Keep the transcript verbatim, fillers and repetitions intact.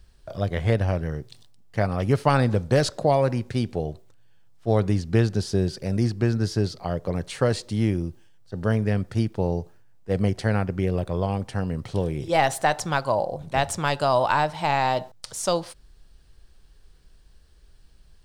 like a headhunter, kind of like you're finding the best quality people for these businesses, and these businesses are going to trust you to bring them people that may turn out to be like a long-term employee. Yes, that's my goal. That's my goal. I've had so